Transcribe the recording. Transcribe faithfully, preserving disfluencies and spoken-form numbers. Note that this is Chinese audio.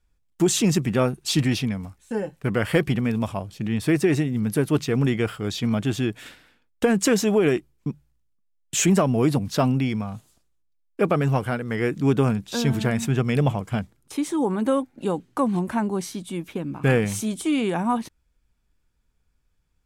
不幸是比较戏剧性的嘛，是对不对 ？Happy 就没什么好戏剧性，所以这也是你们在做节目的一个核心嘛，就是，但是这是为了寻找某一种张力吗？要不然没什么好看的。每个如果都很幸福家庭，是不是就没那么好看？其实我们都有共同看过戏剧片嘛，对，喜剧，然后